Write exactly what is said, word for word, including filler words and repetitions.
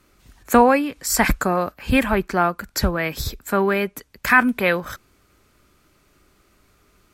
Ddoe, secco, hirhoedlog, tywyll, fywyd, carn gywch,